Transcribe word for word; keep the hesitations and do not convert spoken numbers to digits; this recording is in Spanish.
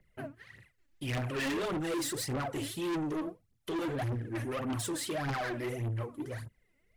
y alrededor de eso se va tejiendo todas las, las normas sociales, lo, las